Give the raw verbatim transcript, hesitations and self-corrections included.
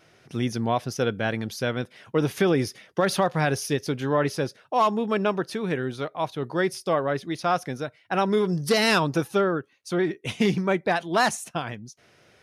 leads him off instead of batting him seventh. Or the Phillies, Bryce Harper had a sit, so Girardi says, oh, I'll move my number two hitters off to a great start, right? Rhys Hoskins, and I'll move him down to third, so he, he might bat less times.